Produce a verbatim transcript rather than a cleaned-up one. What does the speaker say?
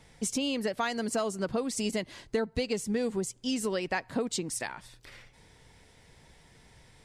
These teams that find themselves in the postseason, their biggest move was easily that coaching staff.